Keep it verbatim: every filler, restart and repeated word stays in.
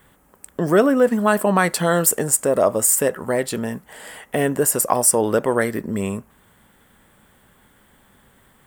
really living life on my terms instead of a set regimen. And this has also liberated me